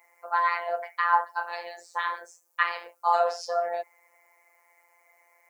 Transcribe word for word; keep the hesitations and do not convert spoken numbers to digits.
When I look out over your sands, I'm also